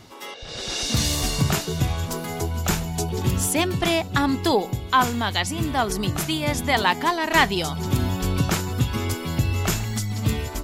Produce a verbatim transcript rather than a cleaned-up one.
Sempre amb tu, el magazín dels migdies de la Cala Ràdio.